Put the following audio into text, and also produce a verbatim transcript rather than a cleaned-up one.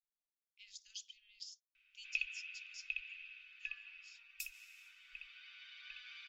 els dos primers dígits específicament.